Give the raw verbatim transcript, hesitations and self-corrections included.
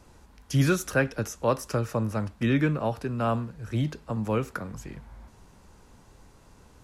Dieses trägt als Ortsteil von Sankt Gilgen auch den Namen Ried am Wolfgangsee.